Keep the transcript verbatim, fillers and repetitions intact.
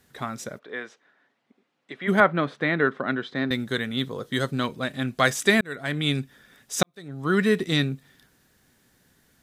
concept is if you have no standard for understanding good and evil, if you have no, and by standard, I mean something rooted in